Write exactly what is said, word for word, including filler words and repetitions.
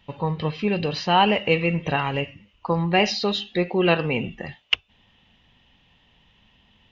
Con profilo dorsale e ventrale convesso specularmente.